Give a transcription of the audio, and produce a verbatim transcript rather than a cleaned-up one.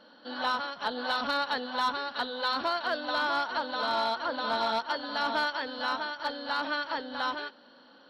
अल्लाह अल्लाह अल्लाह अल्लाह अल्लाह अल्लाह अल्लाह अल्लाह अल्लाह अल्लाह अल्लाह